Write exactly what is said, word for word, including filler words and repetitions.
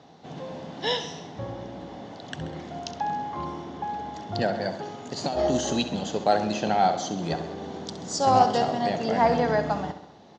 Yeah, yeah. It's not too sweet, no? So parang hindi siya nakakasuya. So, definitely, highly recommend.